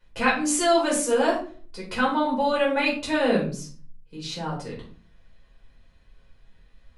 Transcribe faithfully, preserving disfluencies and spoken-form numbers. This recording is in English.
"Captain Silver, sir, to come on board and make terms," he shouted.